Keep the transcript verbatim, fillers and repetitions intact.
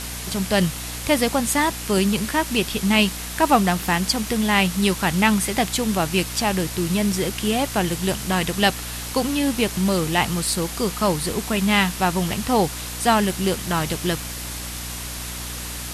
trong tuần. Theo giới quan sát, với những khác biệt hiện nay, các vòng đàm phán trong tương lai nhiều khả năng sẽ tập trung vào việc trao đổi tù nhân giữa Kiev và lực lượng đòi độc lập, cũng như việc mở lại một số cửa khẩu giữa Ukraine và vùng lãnh thổ do lực lượng đòi độc lập